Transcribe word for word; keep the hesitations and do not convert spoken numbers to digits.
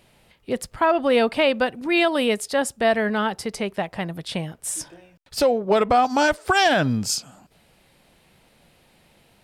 it's probably okay, but really it's just better not to take that kind of a chance. So what about my friends?